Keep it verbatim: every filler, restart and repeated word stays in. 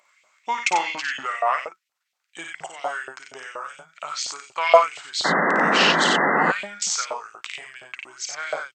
"Who told you that?" inquired the Baron, as the thought of his precious wine cellar came into his head.